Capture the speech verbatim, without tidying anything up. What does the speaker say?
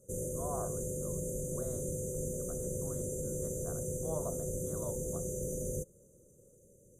Carlitos Way, joka siis tuli yhdeksän kolme elokuva.